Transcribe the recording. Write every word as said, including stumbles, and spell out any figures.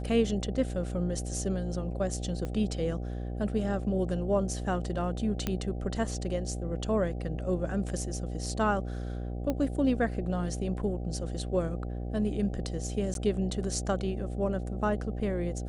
occasion to differ from Mister Simmons on questions of detail, and we have more than once felt it our duty to protest against the rhetoric and overemphasis of his style, but we fully recognize the importance of his work and the impetus he has given to the study of one of the vital periods